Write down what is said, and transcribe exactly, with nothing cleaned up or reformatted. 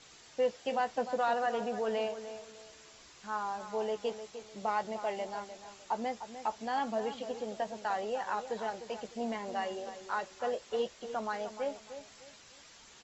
फिर उसके बाद ससुराल वाले भी बोले। हाँ, बोले कि बाद में कर लेना। अब मैं अपना ना भविष्य की चिंता सता रही है। आप तो जानते हैं कितनी महंगाई है आजकल, एक की कमाने से